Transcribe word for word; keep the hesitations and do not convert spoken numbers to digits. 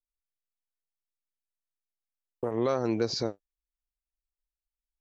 والله هندسة